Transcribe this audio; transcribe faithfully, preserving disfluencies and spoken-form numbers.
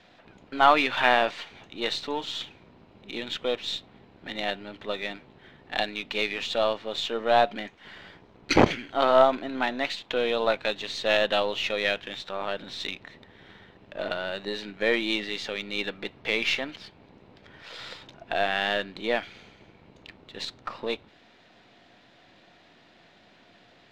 Now you have ESTools, EvenScripts, MiniAdmin plugin, and you gave yourself a server admin. um, in my next tutorial, like I just said, I will show you how to install hide and seek. Uh, it isn't very easy, so you need a bit patience. And yeah, just click